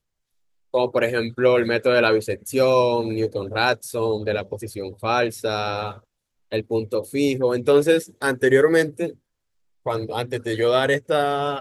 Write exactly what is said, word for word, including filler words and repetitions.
como por ejemplo el método de la bisección, Newton-Raphson, de la posición falsa, el punto fijo. Entonces, anteriormente, cuando, antes de yo dar esta,